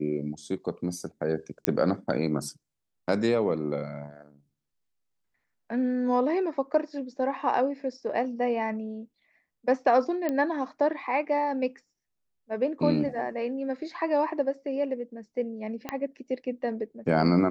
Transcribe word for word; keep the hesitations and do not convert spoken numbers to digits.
موسيقى تمثل حياتك تبقى نوعها ايه مثلا؟ هادية ولا؟ أم، والله ما فكرتش بصراحة قوي في السؤال ده يعني. بس اظن ان انا هختار حاجة ميكس ما بين كل امم ده، لاني ما فيش حاجة واحدة بس هي اللي بتمثلني، يعني في حاجات كتير جدا يعني بتمثلني. انا